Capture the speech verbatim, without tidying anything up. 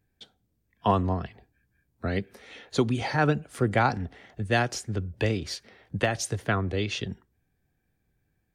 online, right? So we haven't forgotten that's the base. That's the foundation.